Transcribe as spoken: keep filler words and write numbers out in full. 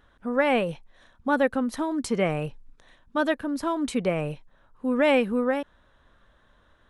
Hooray! Mother comes home today. Mother comes home today. Hooray, hooray!